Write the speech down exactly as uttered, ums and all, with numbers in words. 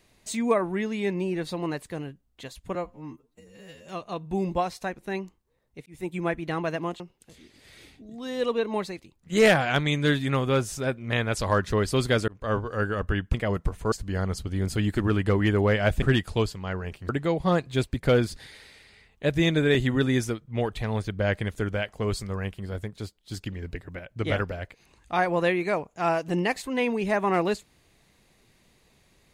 you are really in need of someone that's going to just put up um, a, a boom bust type of thing, if you think you might be down by that much, a little bit more safety. Yeah, I mean, there's, you know, those, that, man, that's a hard choice. Those guys are, are, are, are I think I would prefer, to be honest with you, and so you could really go either way. I think pretty close in my ranking. To go Hunt, just because at the end of the day, he really is the more talented back, and if they're that close in the rankings, I think just, just give me the bigger back, the yeah. better back. All right, well, there you go. Uh, the next name we have on our list,